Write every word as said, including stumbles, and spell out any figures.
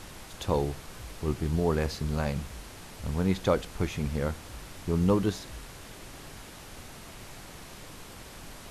toe will be more or less in line. And when he starts pushing here, you'll notice